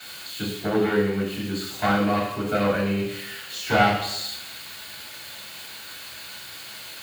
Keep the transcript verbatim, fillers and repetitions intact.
It's just bouldering in which you just climb up without any straps.